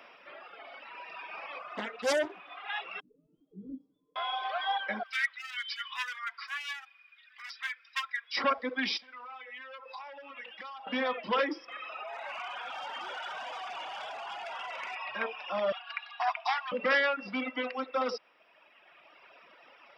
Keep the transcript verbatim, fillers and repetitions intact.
Thank you. And thank you to all of our crew who's been fucking trucking this shit around Europe, all over the goddamn place. And uh, all the bands that have been with us.